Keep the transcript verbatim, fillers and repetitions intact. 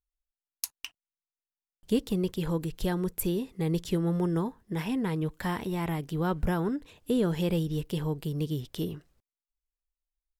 Gĩkĩ nĩ kĩhonge kĩa mũtĩ na nĩ kĩũmũ mũno na hena nyoka ya rangi wa brown ĩyohereirie kĩhonge-inĩ gĩkĩ.